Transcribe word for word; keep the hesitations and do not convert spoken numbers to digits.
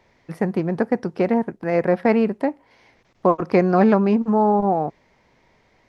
el sentimiento que tú quieres eh, referirte, porque no es lo mismo